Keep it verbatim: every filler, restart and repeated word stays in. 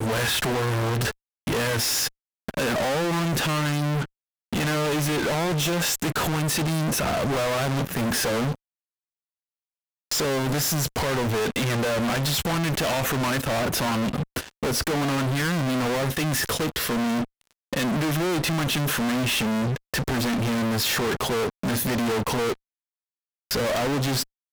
Westworld, yes, all on time. You know, is it all just a coincidence? Uh, well, I don't think so. So this is part of it, and um, I just wanted to offer my thoughts on what's going on here. I mean, a lot of things clicked for me, and there's really too much information to present here in this short clip, this video clip. So I will just